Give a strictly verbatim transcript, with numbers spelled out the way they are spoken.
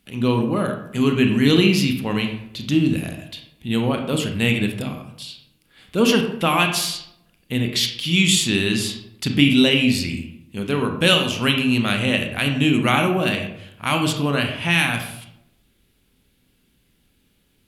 and go to work. It would have been real easy for me to do that. You know what? Those are negative thoughts. Those are thoughts and excuses to be lazy. You know, there were bells ringing in my head. I knew right away I was going to have